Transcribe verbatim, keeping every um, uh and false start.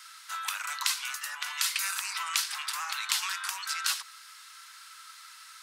Guerra con i demoni che arrivano puntuali come conti da